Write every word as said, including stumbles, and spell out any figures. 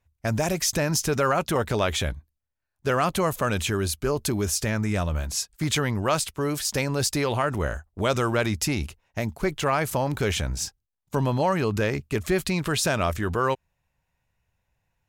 And that extends to their outdoor collection. Their outdoor furniture is built to withstand the elements, featuring rust-proof stainless steel hardware, weather-ready teak, and quick-dry foam cushions. For Memorial Day, get fifteen percent off your Burrow.